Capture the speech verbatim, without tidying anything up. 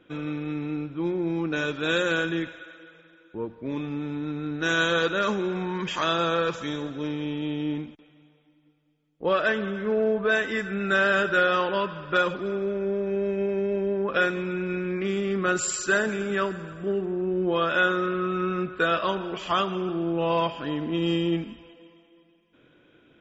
دون ذلك وكنا لهم حافظين وأيوب إذ نادى ربه أني مسني الضر وأنت أرحم الراحمين